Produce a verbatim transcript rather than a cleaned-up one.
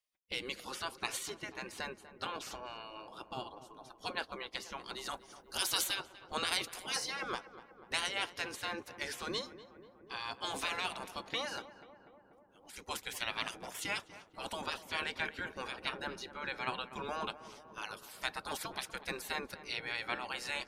Et Microsoft a cité Tencent dans son rapport, dans, son, dans sa première communication, en disant « Grâce à ça, on arrive troisième derrière Tencent et Sony euh, en valeur d'entreprise. » On suppose que c'est la valeur boursière. Quand on va faire les calculs, on va regarder un petit peu les valeurs de tout le monde. Alors faites attention parce que Tencent est valorisé